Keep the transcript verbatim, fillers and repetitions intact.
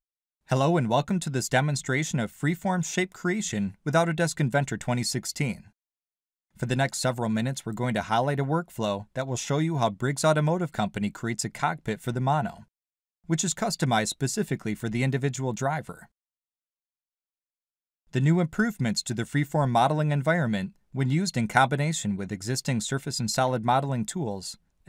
Hello and welcome to this demonstration of freeform shape creation with Autodesk Inventor twenty sixteen. For the next several minutes, we're going to highlight a workflow that will show you how Briggs Automotive Company creates a cockpit for the Mono, which is customized specifically for the individual driver. The new improvements to the freeform modeling environment, when used in combination with existing surface and solid modeling tools,